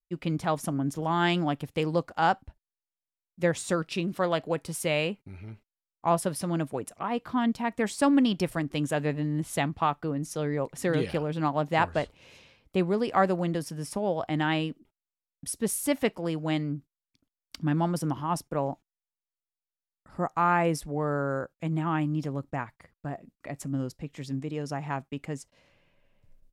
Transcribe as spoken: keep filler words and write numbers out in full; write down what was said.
you can tell if someone's lying. Like if they look up, they're searching for like what to say. Mm-hmm. Also, if someone avoids eye contact, there's so many different things other than the Senpaku and serial serial yeah, killers and all of that. Of but they really are the windows of the soul. And I specifically, when my mom was in the hospital, her eyes were, and now I need to look back, but at some of those pictures and videos I have, because